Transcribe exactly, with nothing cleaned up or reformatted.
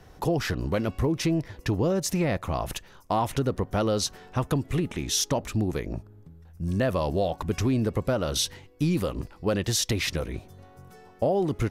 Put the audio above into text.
Caution when approaching towards the aircraft after the propellers have completely stopped moving. Never walk between the propellers, even when it is stationary. All the